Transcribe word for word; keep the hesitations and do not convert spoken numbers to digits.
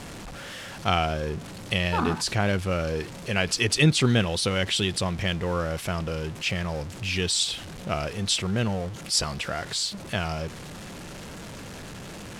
Uh, and huh. it's kind of a, and it's, it's instrumental. So actually it's on Pandora. I found a channel of just, uh, instrumental soundtracks. Uh,